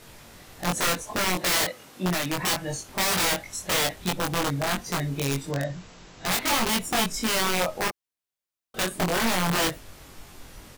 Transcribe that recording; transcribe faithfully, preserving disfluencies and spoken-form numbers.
And so it's cool that, you know, you have this product that people really want to engage with. And that kind of leads me to this morning with